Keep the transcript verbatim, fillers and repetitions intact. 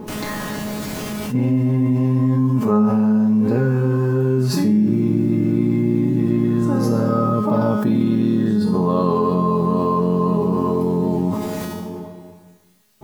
Im Wandeswies the poppies blow.